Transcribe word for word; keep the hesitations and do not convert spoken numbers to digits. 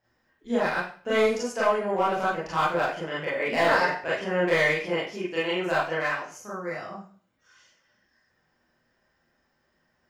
Yeah, they just don't even want to fucking talk about Kim and Barry yeah. ever. But Kim and Barry can't keep their names out their mouths. For real.